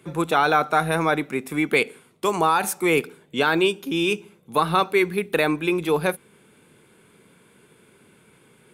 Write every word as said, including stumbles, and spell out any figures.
भूचाल आता है हमारी पृथ्वी पे तो मार्स क्वेक यानी कि वहाँ पे भी ट्रेम्बलिंग जो है